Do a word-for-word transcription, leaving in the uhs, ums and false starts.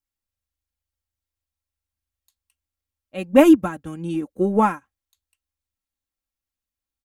Ẹ̀gbẹ́ Ìbàdàn ni Èkó wà.